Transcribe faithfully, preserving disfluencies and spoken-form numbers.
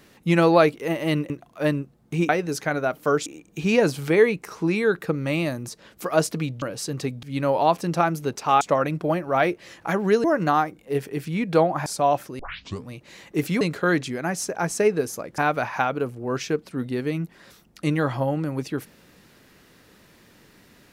You know, like, and and he is kind of that first. He has very clear commands for us to be generous and to, you know, oftentimes the top starting point, right? I really are not, if if you don't have softly, if you encourage you, and I say, I say this, like, have a habit of worship through giving in your home and with your